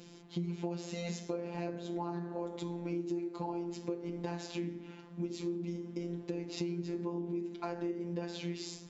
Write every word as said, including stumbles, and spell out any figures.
He foresees perhaps one or two major coins per industry, which will be interchangeable with other industries.